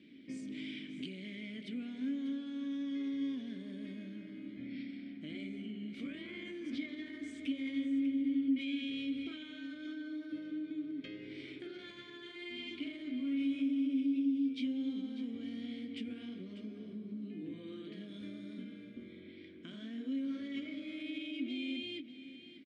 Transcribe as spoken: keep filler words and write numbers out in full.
Get rough, and friends just can't be found. Like every George where troubled water, I will lay me